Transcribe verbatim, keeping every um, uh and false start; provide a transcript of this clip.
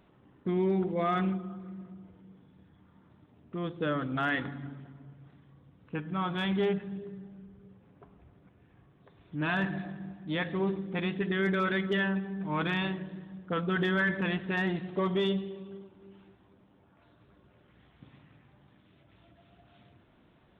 two one two seven nine कितना हो जाएंगे? नेक्स्ट ये टू थ्री से डिवाइड हो रहे क्या हो रहे हैं, कर दो डिवाइड थ्री से, इसको भी